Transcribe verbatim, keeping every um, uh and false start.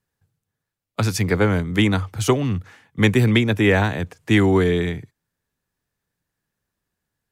Og så tænker jeg, hvad mener personen? Men det, han mener, det er, at det er jo... Øh,